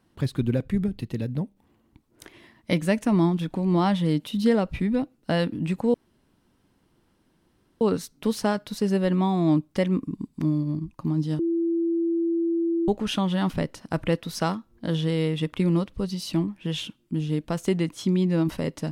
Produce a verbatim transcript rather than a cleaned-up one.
presque de la pub, tu étais là-dedans ? Exactement. Du coup, moi, j'ai étudié la pub. Euh, du coup, tout ça, tous ces événements ont tellement, ont, comment dire, beaucoup changé en fait. Après tout ça, j'ai, j'ai pris une autre position. J'ai, j'ai passé des timides en fait